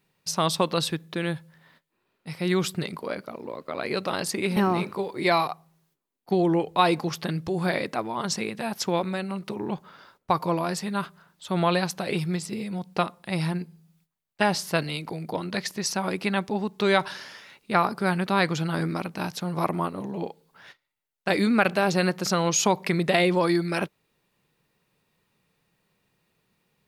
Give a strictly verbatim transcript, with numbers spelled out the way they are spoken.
on sota syttynyt ehkä just niin kuin ekan luokalla jotain siihen niin kuin, ja kuulu aikuisten puheita vaan siitä, että Suomeen on tullut pakolaisina Somaliasta ihmisiä, mutta eihän tässä niin kuin kontekstissa ole ikinä puhuttu ja, ja kyllähän nyt aikuisena ymmärtää, että se on varmaan ollut, tai ymmärtää sen, että se on ollut shokki, mitä ei voi ymmärtää.